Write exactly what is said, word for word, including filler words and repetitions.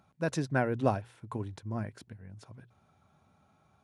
That is married life, according to my experience of it.